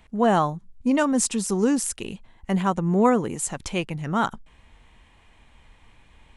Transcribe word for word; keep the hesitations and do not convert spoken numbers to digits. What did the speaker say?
Well, you know Mister Zalewski and how the Morleys have taken him up.